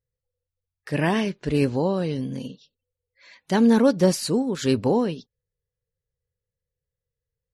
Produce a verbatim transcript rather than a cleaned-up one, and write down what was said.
Край привольный, там народ досужий, бой.